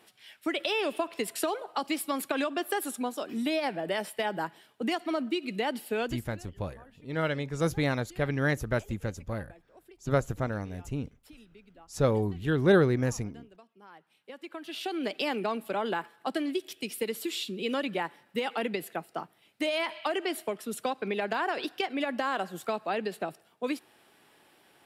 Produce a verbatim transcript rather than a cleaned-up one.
For det er jo faktisk sånn at hvis man skal jobbe et sted, så skal man også leve det stedet. Og det at man har bygd det før... Defensive player. You know what I mean? Because let's be honest, Kevin Durant's the best defensive player. He's the best defender on that team. So you're literally missing... Er at vi kanskje skjønner en gang for alle at den viktigste ressursen i Norge, det er arbeidskrafta. Det er arbeidsfolk som skaper milliardærer, og ikke milliardærer som skaper arbeidskraft. Og hvis